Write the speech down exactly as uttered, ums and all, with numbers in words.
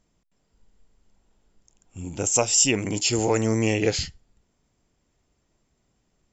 да совсем ничего не умеешь